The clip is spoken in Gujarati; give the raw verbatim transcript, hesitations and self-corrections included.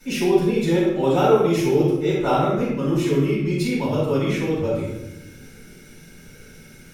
શોધની જેમ ઓજારોની શોધ એ પ્રારંભિક મનુષ્યોની બીજી મહત્વની શોધ હતી.